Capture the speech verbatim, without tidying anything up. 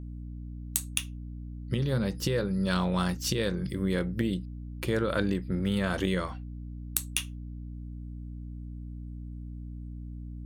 Milion achiel nyawa achiel iwi abich kelo alip mia ariyo.